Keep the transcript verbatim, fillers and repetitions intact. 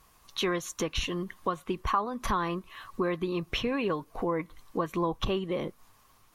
jurisdiction was the Palatine, where the imperial court was located.